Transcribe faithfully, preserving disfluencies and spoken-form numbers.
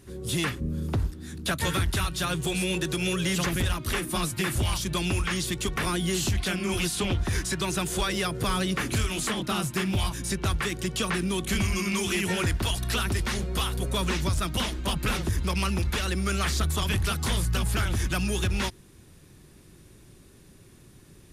Yeah. quatre-vingt-quatre, j'arrive au monde et de mon lit j'en fais la préface. Des fois je suis dans mon lit, je fais que brailler, je suis qu'un nourrisson. C'est dans un foyer à Paris que l'on s'entasse des mois. C'est avec les cœurs des nôtres que nous nous nourrirons. Les portes claquent, les coups partent, pourquoi les voisins portent pas plainte? Normal mon père les menace chaque soir avec la crosse d'un flingue. L'amour est mort.